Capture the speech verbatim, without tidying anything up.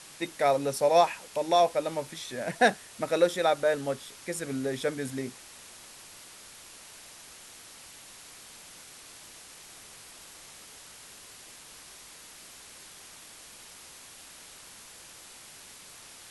تك على لصلاح، طلعه خلاه ما فيش ما خلاهوش يلعب باقي الماتش، كسب الشامبيونز ليج.